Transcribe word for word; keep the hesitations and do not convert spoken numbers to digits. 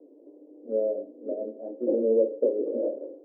Uh, and, and people know what story is.